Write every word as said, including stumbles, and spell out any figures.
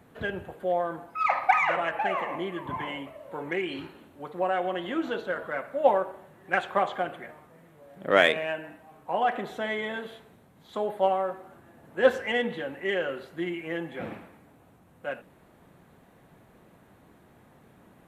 Didn't perform that I think it needed to be for me with what I want to use this aircraft for, and that's cross country. Right. And all I can say is, so far, this engine is the engine that